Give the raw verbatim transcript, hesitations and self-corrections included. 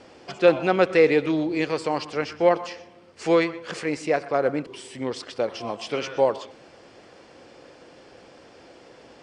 Portanto, na matéria do, em relação aos transportes, foi referenciado claramente pelo senhor Secretário Regional dos Transportes